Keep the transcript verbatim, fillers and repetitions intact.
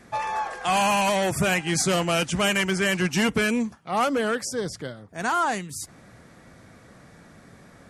Oh, thank you so much. My name is Andrew Jupin. I'm Eric Sisko. And I'm...